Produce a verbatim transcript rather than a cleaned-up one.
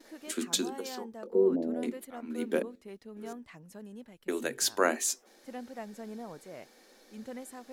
which was to the result of ordinary family births. Field Express.